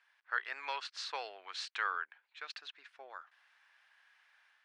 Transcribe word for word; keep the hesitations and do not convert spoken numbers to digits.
Her inmost soul was stirred, just as before.